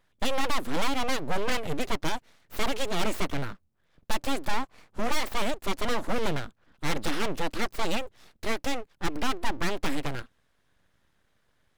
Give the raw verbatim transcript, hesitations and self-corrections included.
यिनले भलाइरमा गोलमान एदिकता सरकी गाड़ी सकला पच्चीस दा हुड़ा सहित चचना हो लेना और जहां जथा सहित ट्रेकिंग अपडेट दा बंद है कना